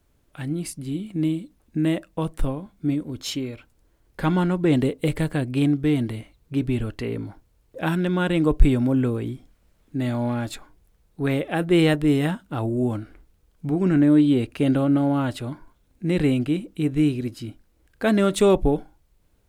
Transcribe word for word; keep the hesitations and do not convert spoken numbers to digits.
Anyis ji ni ne otho mi ochier. Kamano bende e kaka gin bende gibiro timo. An ema ringo piyo moloyi, ne owacho. We adhi adhiya awuon. Bugno ne oyie kendo nowacho ni ringi idhi ir ji. Kane ochopo,